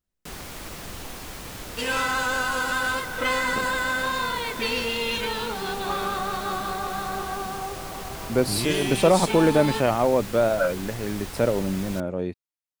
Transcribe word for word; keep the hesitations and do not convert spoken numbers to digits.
بس بصراحة كل ده مش هيعوض بقى اللي اللي اتسرقوا مننا يا ريس.